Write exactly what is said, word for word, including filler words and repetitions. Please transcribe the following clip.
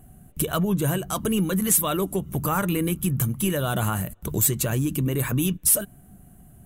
कि अबू जहल अपनी मजलिस वालों को पुकार लेने की धमकी लगा रहा है, तो उसे चाहिए कि मेरे हबीब